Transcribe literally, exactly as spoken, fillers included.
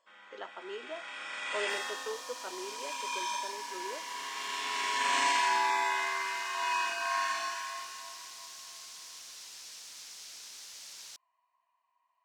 de la familia, obviamente tú y tu familia, que siempre están incluidos.